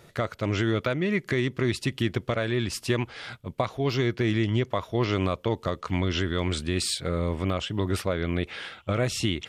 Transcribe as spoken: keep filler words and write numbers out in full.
как там живет Америка, и провести какие-то параллели с тем, похоже это или не похоже на то, как мы живем здесь, в нашей благословенной России.